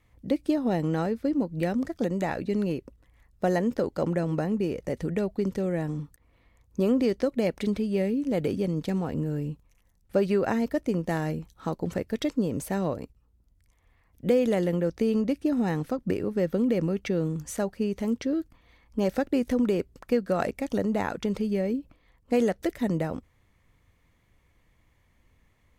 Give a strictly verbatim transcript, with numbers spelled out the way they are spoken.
Đức Giáo hoàng nói với một nhóm các lãnh đạo doanh nghiệp và lãnh tụ cộng đồng bản địa tại thủ đô Quito rằng những điều tốt đẹp trên thế giới là để dành cho mọi người, và dù ai có tiền tài, họ cũng phải có trách nhiệm xã hội. Đây là lần đầu tiên Đức Giáo hoàng phát biểu về vấn đề môi trường sau khi tháng trước, Ngài phát đi thông điệp kêu gọi các lãnh đạo trên thế giới ngay lập tức hành động.